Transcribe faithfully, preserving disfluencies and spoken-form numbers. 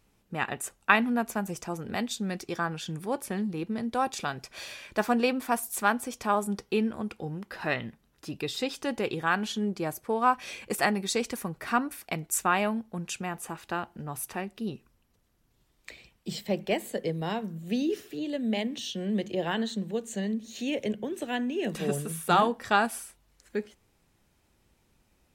Mehr als hundertzwanzigtausend Menschen mit iranischen Wurzeln leben in Deutschland. Davon leben fast zwanzigtausend in und um Köln. Die Geschichte der iranischen Diaspora ist eine Geschichte von Kampf, Entzweiung und schmerzhafter Nostalgie. Ich vergesse immer, wie viele Menschen mit iranischen Wurzeln hier in unserer Nähe wohnen. Das ist saukrass. Das ist wirklich